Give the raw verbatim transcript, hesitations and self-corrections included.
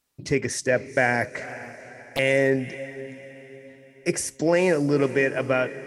take a step back and explain a little bit about